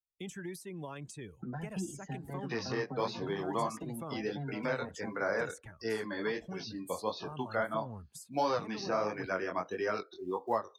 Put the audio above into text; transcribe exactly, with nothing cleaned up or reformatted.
Introducing line two. Get a second phone T C dos Tiburón y del primer Embraer E M B trescientos doce Tucano modernizado en el área material Río Cuarto.